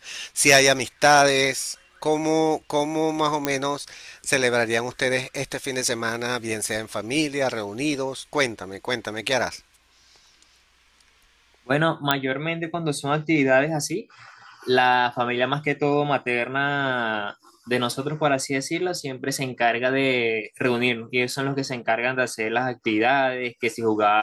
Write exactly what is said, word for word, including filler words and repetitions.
Si hay amistades, ¿cómo, cómo más o menos celebrarían ustedes este fin de semana, bien sea en familia, reunidos? Cuéntame, cuéntame, ¿qué harás? Bueno, mayormente cuando son actividades así, la familia más que todo materna de nosotros, por así decirlo, siempre se encarga de reunirnos y ellos son los que se encargan de hacer las actividades, que si jugar